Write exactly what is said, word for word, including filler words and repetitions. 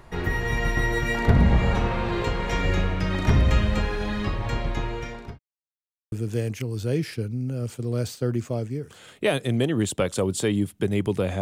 Of evangelization uh, for the last thirty-five years. Yeah, in many respects, I would say you've been able to have